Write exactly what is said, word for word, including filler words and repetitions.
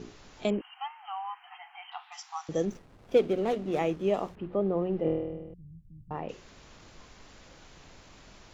An even lower percentage of respondents said they like the idea of people knowing the right.